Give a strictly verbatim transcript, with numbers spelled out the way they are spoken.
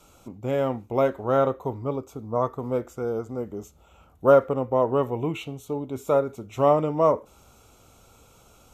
damn black radical militant Malcolm X ass niggas rapping about revolution, so we decided to drown him out.